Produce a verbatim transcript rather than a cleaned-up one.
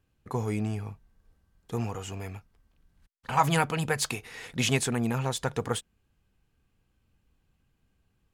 Koho jinýho. Tomu rozumím. Hlavně na plný pecky. Když něco není nahlas, tak to prostě...